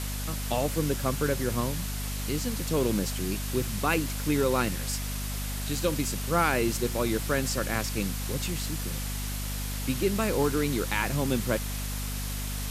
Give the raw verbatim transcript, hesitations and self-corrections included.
all from the comfort of your home, isn't a total mystery with Byte clear aligners. Just don't be surprised if all your friends start asking, what's your secret? Begin by ordering your at-home impression